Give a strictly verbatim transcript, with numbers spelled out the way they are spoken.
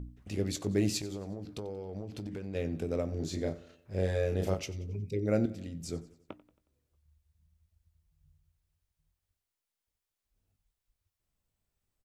Ti capisco benissimo, io sono molto, molto dipendente dalla musica, eh, ne faccio veramente un grande utilizzo.